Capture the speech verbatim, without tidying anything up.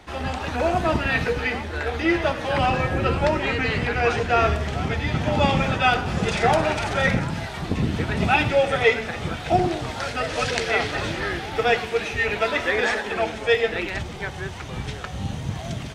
Dan als ik hoor van meneer Katrien, die het dan volhouden voor dat podium met die resultaten. Met die het volhouden inderdaad is gouden op twee, een eindje over één. Oh, dat wordt nog één. Dan weet je voor de jury, wellicht is het nog twee en drie.